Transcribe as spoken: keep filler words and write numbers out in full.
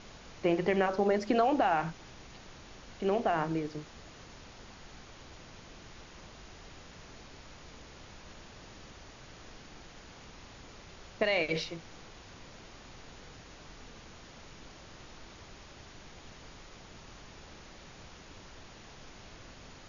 Tem determinados momentos que não dá. Que não dá mesmo. Creche.